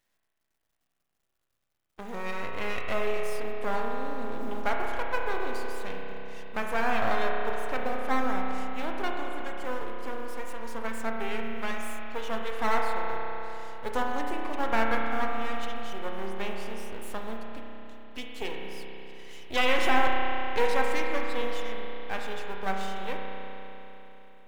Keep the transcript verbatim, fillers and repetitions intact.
Uhum, é, é isso, então não dá pra ficar pagando isso sempre. Mas, ah, olha, por isso que é bom falar. E outra dúvida que eu, que eu não sei se você vai saber, mas que eu já ouvi falar sobre. Eu estou muito incomodada com a minha gengiva, meus dentes são muito pe- pequenos. E aí eu já, eu já fiz a, gengi, a gengivoplastia.